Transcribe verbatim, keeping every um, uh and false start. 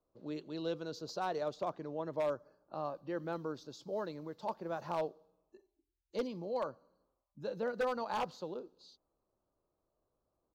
We we live in a society. I was talking to one of our uh, dear members this morning, and we we're talking about how anymore th- there there are no absolutes.